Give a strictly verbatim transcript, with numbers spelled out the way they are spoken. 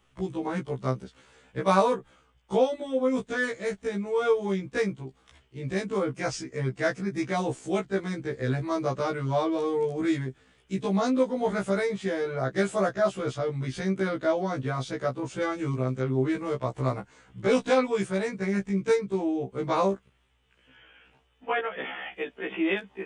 puntos más importantes. Embajador, ¿cómo ve usted este nuevo intento? Intento el que ha, el que ha criticado fuertemente el exmandatario Álvaro Uribe, y tomando como referencia el, aquel fracaso de San Vicente del Caguán ya hace catorce años durante el gobierno de Pastrana. ¿Ve usted algo diferente en este intento, embajador? Bueno, el presidente